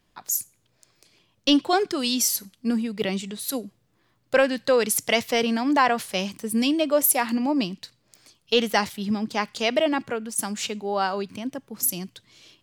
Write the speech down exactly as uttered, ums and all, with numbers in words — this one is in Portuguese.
Enquanto isso, no Rio Grande do Sul, produtores preferem não dar ofertas nem negociar no momento. Eles afirmam que a quebra na produção chegou a oitenta por cento